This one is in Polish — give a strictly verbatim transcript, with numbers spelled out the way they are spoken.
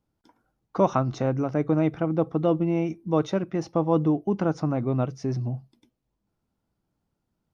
Kocham cię dlatego najprawdopodobniej, bo cierpię z powodu utraconego narcyzmu.